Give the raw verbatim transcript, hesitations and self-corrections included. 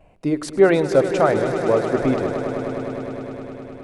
The experience of China was repeated.